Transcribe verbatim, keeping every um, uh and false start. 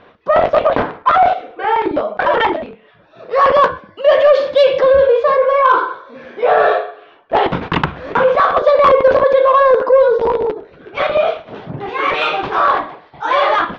Poi sai cosa? Ai, meglio! Prenditi! Raga, mio joystick non mi servirà! Mi sta possedendo, sto facendo male al culo, sto... Vieni! Vieni! Raga!